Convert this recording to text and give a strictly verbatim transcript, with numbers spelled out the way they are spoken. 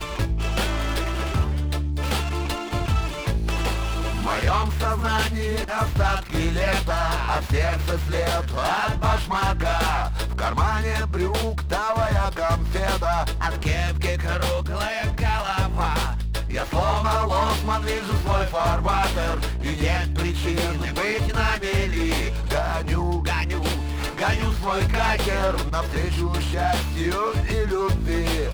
В моем сознании остатки лета, а в сердце след от башмака. В кармане брюк талая конфета, от кепки круглая голова. Я словно лоцман вижу свой фарватер, и нет причины быть на мели. Гоню, гоню, гоню свой катер навстречу счастью и любви.